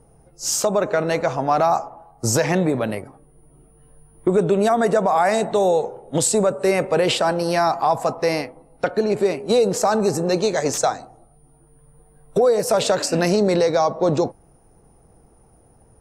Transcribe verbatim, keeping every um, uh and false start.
सब्र करने का हमारा जहन भी बनेगा। क्योंकि दुनिया में जब आए तो मुसीबतें, परेशानियां, आफतें, तकलीफें ये इंसान की जिंदगी का हिस्सा है। कोई ऐसा शख्स नहीं मिलेगा आपको जो